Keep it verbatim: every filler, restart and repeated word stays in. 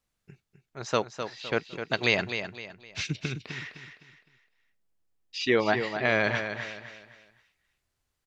วันศุกร์ชุดนักเรียนชิลไหมเออ